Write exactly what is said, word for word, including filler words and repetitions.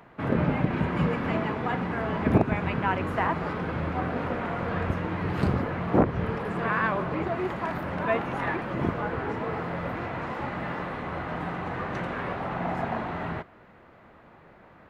One girl everywhere might not accept. Wow.